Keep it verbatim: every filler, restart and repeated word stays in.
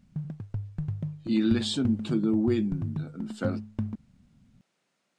He listened to the wind and felt